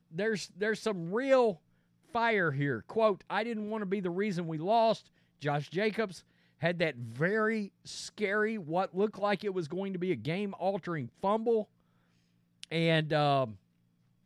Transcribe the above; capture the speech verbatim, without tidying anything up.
there's there's some real fire here. Quote, I didn't want to be the reason we lost. Josh Jacobs had that very scary, what looked like it was going to be a game-altering fumble. And um,